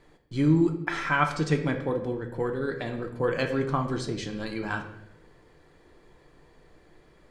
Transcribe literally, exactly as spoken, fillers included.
You have to take my portable recorder and record every conversation that you have.